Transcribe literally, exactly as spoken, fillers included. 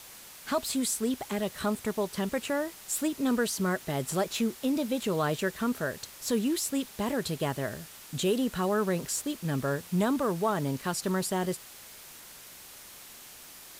Helps you sleep at a comfortable temperature? Sleep Number smart beds let you individualize your comfort, so you sleep better together. J D Power ranks Sleep Number number one in customer satisfaction.